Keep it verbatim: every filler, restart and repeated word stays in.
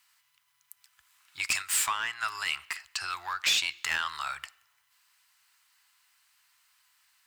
You can find the link to the worksheet download